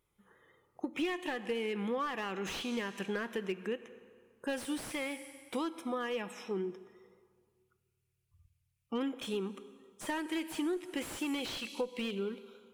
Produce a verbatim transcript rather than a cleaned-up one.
Cu piatra de moară a rușinii atârnată de gât, căzuse tot mai afund. Un timp s-a întreținut pe sine și copilul